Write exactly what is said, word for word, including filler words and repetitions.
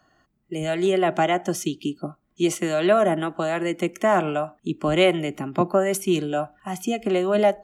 Le dolía el aparato psíquico, y ese dolor, a no poder detectarlo, y por ende tampoco decirlo, hacía que le duela